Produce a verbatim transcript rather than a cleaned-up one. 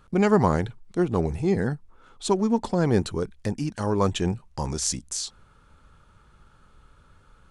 But never mind, there's no one here, so we will climb into it and eat our luncheon on the seats.